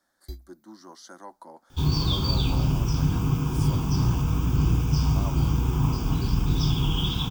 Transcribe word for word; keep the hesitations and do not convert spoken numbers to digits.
jakby dużo, szeroko, kolorowo, tak sobie mało.